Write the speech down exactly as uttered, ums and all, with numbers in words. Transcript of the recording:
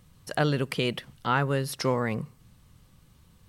a little kid, I was drawing.